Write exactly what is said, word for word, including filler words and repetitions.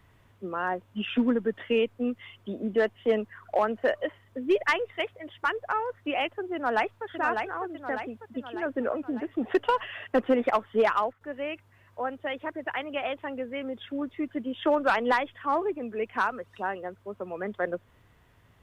mal die Schule betreten, die I-Dötzchen. Und äh, es sieht eigentlich recht entspannt aus. Die Eltern sehen noch leicht verschlafen aus. Die, die Kinder sind irgendwie ein bisschen fitter. Natürlich auch sehr aufgeregt. Und äh, ich habe jetzt einige Eltern gesehen mit Schultüte, die schon so einen leicht traurigen Blick haben. Ist klar, ein ganz großer Moment, wenn das